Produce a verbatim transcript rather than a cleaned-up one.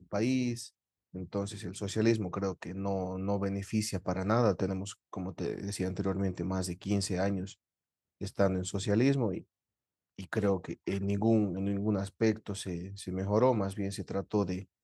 el país. Entonces el socialismo creo que no, no beneficia para nada. Tenemos, como te decía anteriormente, más de quince años estando en socialismo y, y creo que en ningún, en ningún aspecto se, se mejoró, más bien se trató de,